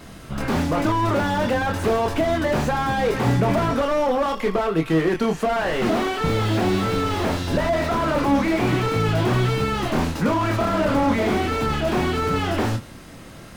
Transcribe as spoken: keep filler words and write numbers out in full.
Ma tu ragazzo che ne sai, non valgono un rock e balli che tu fai. Lei balla boogie, lui balla boogie.